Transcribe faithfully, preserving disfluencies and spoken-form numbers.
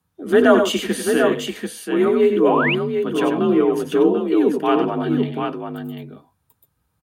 Wydał cichy syk, cichy syk, ujął jej dłoń, pociągnął ją w dół i upadła na niego.